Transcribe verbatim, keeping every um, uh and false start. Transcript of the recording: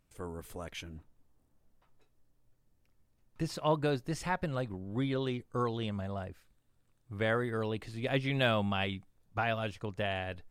for reflection. This all goes, this happened like really early in my life. Very early, because as you know, my biological dad